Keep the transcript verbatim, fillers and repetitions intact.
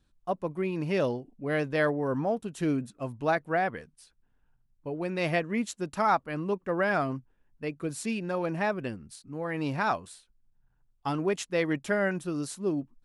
up a green hill where there were multitudes of black rabbits. But when they had reached the top and looked around, they could see no inhabitants, nor any house. On which they returned to the sloop